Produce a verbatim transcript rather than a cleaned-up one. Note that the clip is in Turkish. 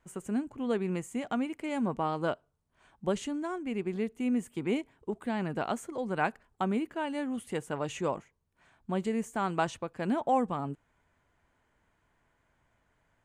Yasasının kurulabilmesi Amerika'ya mı bağlı? Başından beri belirttiğimiz gibi Ukrayna'da asıl olarak Amerika ile Rusya savaşıyor. Macaristan Başbakanı Orban